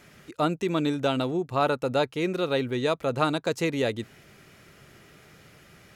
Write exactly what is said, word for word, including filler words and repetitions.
ಅಂತಿಮ ನಿಲ್ದಾಣವು ಭಾರತದ ಕೇಂದ್ರ ರೈಲ್ವೆಯ ಪ್ರಧಾನ ಕಚೇರಿಯಾಗಿತ್ತು.